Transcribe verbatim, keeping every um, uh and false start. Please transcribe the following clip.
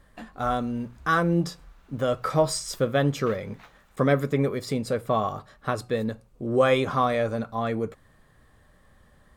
Um, and the costs for venturing, from everything that we've seen so far, has been way higher than I would.